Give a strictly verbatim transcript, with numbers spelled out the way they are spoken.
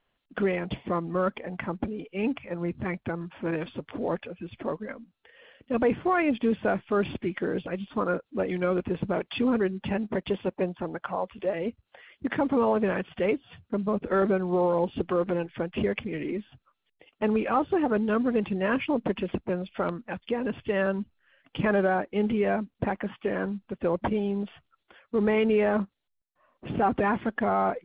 grant from Merck and Company, Incorporated, and we thank them for their support of this program. Now, before I introduce our first speakers, I just want to let you know that there's about two hundred ten participants on the call today. You come from all over the United States, from both urban, rural, suburban, and frontier communities. And we also have a number of international participants from Afghanistan, Canada, India, Pakistan, the Philippines, Romania, South Africa,